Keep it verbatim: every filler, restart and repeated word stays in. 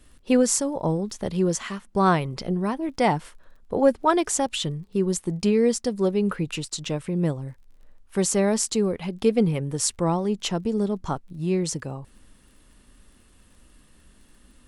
He was so old that he was half blind and rather deaf, but with one exception, he was the dearest of living creatures to Geoffrey Miller, for Sarah Stuart had given him the sprawly, chubby little pup years ago.